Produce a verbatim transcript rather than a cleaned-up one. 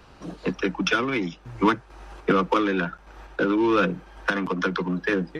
este, escucharlo y, y bueno, evacuarle la, la duda y estar en contacto con ustedes.